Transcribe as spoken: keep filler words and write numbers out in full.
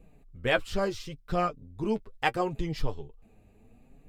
ব্যবসায় শিক্ষা group accounting সহ